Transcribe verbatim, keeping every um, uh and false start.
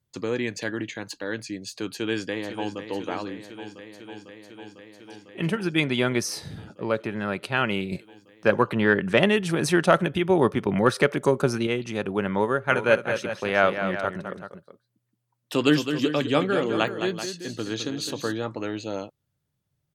Stability, integrity, transparency, and still to this day, I hold up those values. In terms of being the youngest elected in L A County, did that work in your advantage as you were talking to people? Were people more skeptical because of the age? You had to win them over? How did that actually play out when you're talking to folks? So there's, there's younger electeds in positions. So for example, there's a